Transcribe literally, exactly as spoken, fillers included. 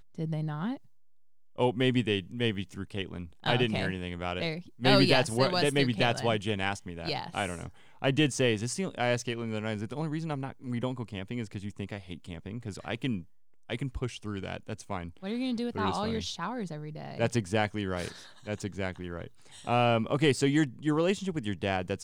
Did they not? Oh, maybe they maybe through Caitlin. Oh, I didn't okay. hear anything about it. There. Maybe oh, that's yes, what. That, maybe that's Caitlin. Why Jen asked me that. Yes. I don't know. I did say, is this the? I asked Caitlin the other night. Is it the only reason I'm not? We don't go camping is because you think I hate camping? Because I can, I can push through that. That's fine. What are you gonna do without all funny. your showers every day? That's exactly right. That's exactly right. Um, okay, so your your relationship with your dad. That's